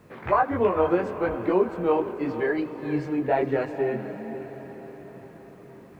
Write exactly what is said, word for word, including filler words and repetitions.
A lot of people don't know this, but goat's milk is very easily digested.